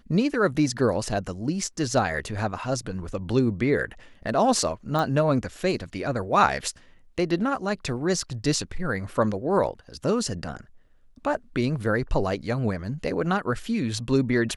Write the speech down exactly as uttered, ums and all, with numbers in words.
Neither of these girls had the least desire to have a husband with a blue beard, and also, not knowing the fate of the other wives, they did not like to risk disappearing from the world as those had done. But being very polite young women, they would not refuse Bluebeard's